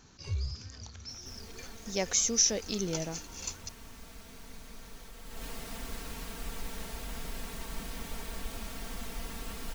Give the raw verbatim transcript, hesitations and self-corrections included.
я ксюша и лера